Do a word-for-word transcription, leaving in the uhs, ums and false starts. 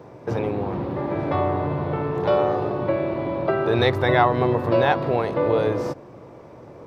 anymore. Um, the next thing I remember from that point was